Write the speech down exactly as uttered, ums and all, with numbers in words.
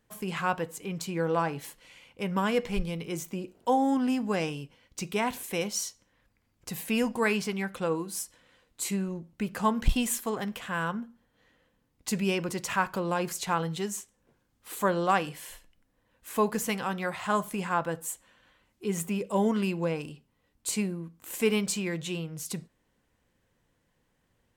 healthy habits into your life, in my opinion, is the only way to get fit, to feel great in your clothes, to become peaceful and calm, to be able to tackle life's challenges for life. Focusing on your healthy habits is the only way to fit into your genes, to